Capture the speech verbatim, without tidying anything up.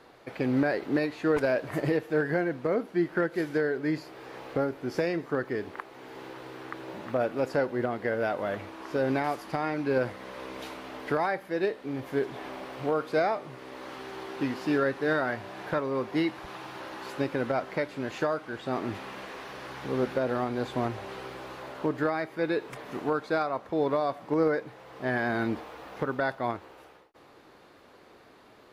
I can ma make sure that if they're going to both be crooked, they're at least both the same crooked. But let's hope we don't go that way. So now it's time to dry fit it, and if it works out, you can see right there I cut a little deep. Just thinking about catching a shark or something. A little bit better on this one. We'll dry fit it. If it works out, I'll pull it off, glue it, and put her back on.